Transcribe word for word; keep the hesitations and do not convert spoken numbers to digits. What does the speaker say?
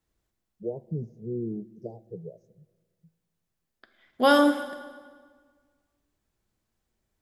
Walk me through that progression. Well,